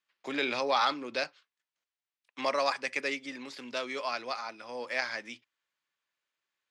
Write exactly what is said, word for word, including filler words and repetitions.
كل اللي هو عامله ده مرة واحدة كده ييجي الموسم ده ويُقع الوقعة اللي هو وقعها دي.